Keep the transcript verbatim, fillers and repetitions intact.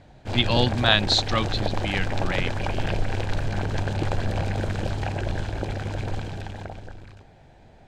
The old man stroked his beard gravely.